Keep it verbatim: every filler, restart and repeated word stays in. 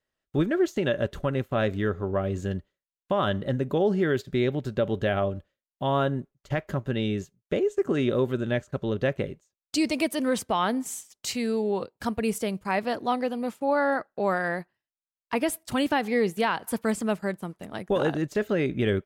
But we've never seen a, a twenty-five year horizon fund. And the goal here is to be able to double down on tech companies basically over the next couple of decades. Do you think it's in response to companies staying private longer than before? Or I guess twenty-five years, yeah, it's the first time I've heard something like well, that. Well, it's definitely, you know,